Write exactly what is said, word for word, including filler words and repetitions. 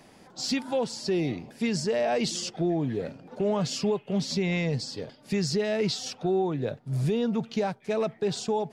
Se você fizer a escolha com a sua consciência, fizer a escolha vendo que aquela pessoa